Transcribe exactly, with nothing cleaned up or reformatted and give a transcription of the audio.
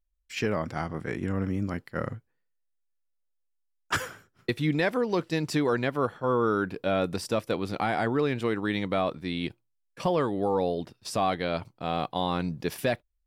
shit on top of it. You know what I mean? Like, uh, if you never looked into or never heard uh, the stuff that was, I, I really enjoyed reading about the Color World saga uh, on Defect